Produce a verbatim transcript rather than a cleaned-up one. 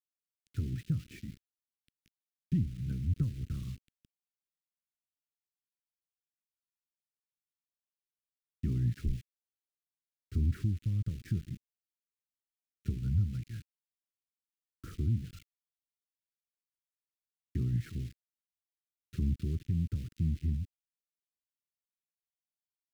走下去，定能到达。有人说，从出发到这里，走了那么远，可以了。有人说，从昨天到今天，